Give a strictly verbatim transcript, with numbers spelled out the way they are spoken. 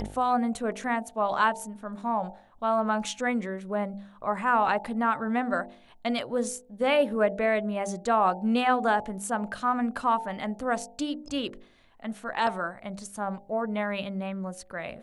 had fallen into a trance while absent from home, while among strangers, when or how I could not remember, and it was they who had buried me as a dog, nailed up in some common coffin and thrust deep, deep, and forever into some ordinary and nameless grave.